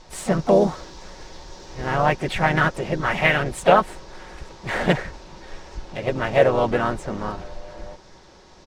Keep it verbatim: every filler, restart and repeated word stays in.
simple, and I like to try not to hit my head on stuff. I hit my head a little bit on some uh,